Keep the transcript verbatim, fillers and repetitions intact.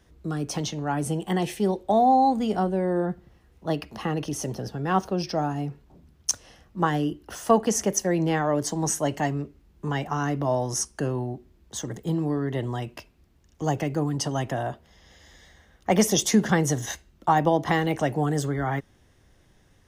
my tension rising, and I feel all the other like panicky symptoms. My mouth goes dry. My focus gets very narrow. It's almost like I'm, my eyeballs go sort of inward and like, like I go into like a, I guess there's two kinds of eyeball panic. Like one is where your eye,